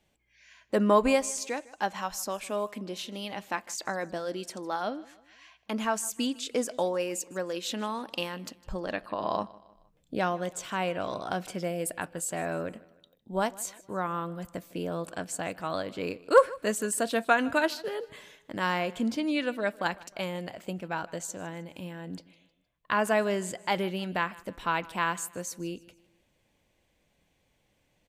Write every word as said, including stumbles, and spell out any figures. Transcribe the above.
The Mobius strip of how social conditioning affects our ability to love, and how speech is always relational and political. Y'all, the title of today's episode, What's Wrong with the Field of Psychology? Ooh, this is such a fun question, and I continue to reflect and think about this one. And as I was editing back the podcast this week,